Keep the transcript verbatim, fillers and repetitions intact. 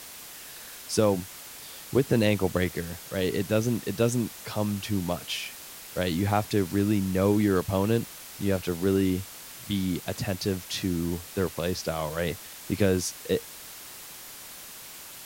So with an ankle breaker, right, it doesn't it doesn't come too much, right? You have to really know your opponent. You have to really be attentive to their play style, right? Because it,